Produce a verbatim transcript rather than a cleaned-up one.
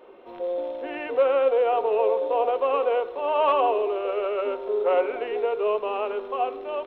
amor sono vane faule, che linee domani fanno